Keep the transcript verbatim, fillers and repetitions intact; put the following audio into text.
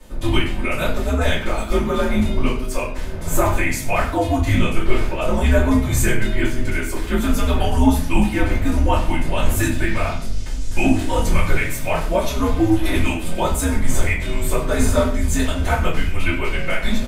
दुवै पुराना तथा नयाँ ग्राहकहरूका लागि उपलब्ध छ। साथै स्मार्ट कम्बो डिल अन्तर्गत बाह्र महिनाको दुई सय Mbps internet सब्सक्रिप्सनसँग पाउनुहोस् Nokia बिकन one point one सित्तैमा। Boat ultra connect smart watch र बोट एनोक्स one seventy सहित रु सत्ताइस हजार तीन सय अन्ठानब्बे मूल्य पर्ने प्याकेज